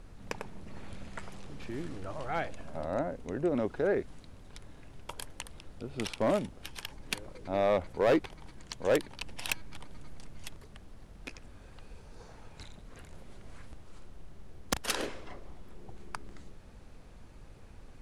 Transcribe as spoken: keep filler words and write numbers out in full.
Shooting, all right. All right, we're doing okay. This is fun. Uh, right, right.